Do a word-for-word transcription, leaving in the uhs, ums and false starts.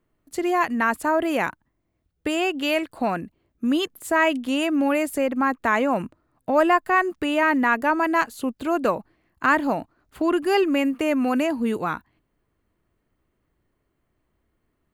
ᱨᱮᱭᱟᱜ ᱱᱟᱥᱟᱣ ᱨᱮᱭᱟᱜ ᱯᱮ ᱜᱮᱞ ᱠᱷᱚᱱ ᱢᱤᱛ ᱥᱟᱭ ᱜᱮ ᱢᱚᱬᱮ ᱥᱮᱨᱢᱟ ᱛᱟᱭᱚᱢ ᱚᱞ ᱟᱠᱟᱱ ᱯᱮᱭᱟ ᱱᱟᱜᱟᱢ ᱟᱱᱟᱜ ᱥᱩᱛᱨᱚ ᱫᱚ ᱟᱨᱦᱚᱸ ᱯᱷᱩᱨᱜᱟᱹᱞ ᱢᱮᱱᱛᱮ ᱢᱚᱱᱮ ᱦᱩᱭᱩᱜᱼᱟ ᱾